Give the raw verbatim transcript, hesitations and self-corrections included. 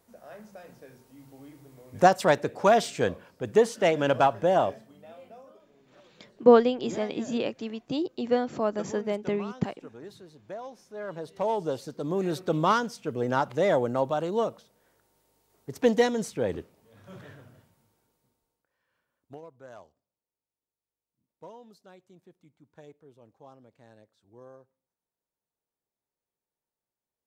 Einstein says, do you believe the moon? That's right, the question. But this statement about Bell. Bowling is an easy activity, even for the sedentary type. This is, Bell's theorem has told us that the moon is demonstrably not there when nobody looks. It's been demonstrated. More Bell. Bohm's nineteen fifty-two papers on quantum mechanics were